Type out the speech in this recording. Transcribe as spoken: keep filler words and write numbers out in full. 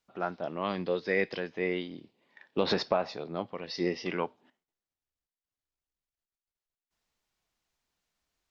planta, ¿no? En dos D, tres D y los espacios, ¿no? Por así decirlo.